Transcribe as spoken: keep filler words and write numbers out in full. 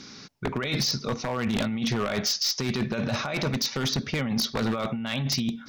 The greatest authority on meteorites stated that the height of its first appearance was about ninety